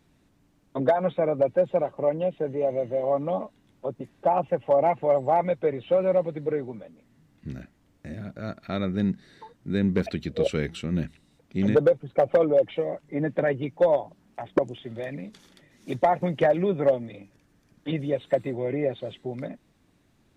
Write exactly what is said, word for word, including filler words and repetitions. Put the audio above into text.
Τον κάνω σαράντα τέσσερα χρόνια, σε διαβεβαιώνω ότι κάθε φορά φοβάμαι περισσότερο από την προηγούμενη. Ναι. Ε, άρα δεν, δεν πέφτω και τόσο έξω, ναι. Είναι... Δεν πέφτεις καθόλου έξω. Είναι τραγικό αυτό που συμβαίνει. Υπάρχουν και αλλού δρόμοι ίδιας κατηγορίας, ας πούμε,